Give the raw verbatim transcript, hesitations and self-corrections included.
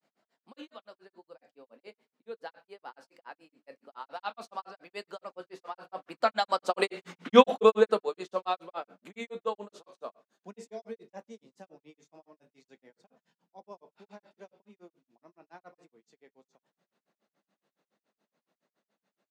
मैले भन्न खोजेको कुरा के हो भने यो जातीय भाषिक आदि इत्यादिको आधारमा समाजमा विभेद गर्न खोज्ने समाजमा वितण्ड मचाउने यो कुरोले त भोलि समाजमा गृहयुद्ध हुन सक्छ। पुलिस जातीय हिंसा हुने सम्भावना देखिसकेको छ। अब पुखातिर पनि यो भनौँ न नाराबाजी भइसकेको छ।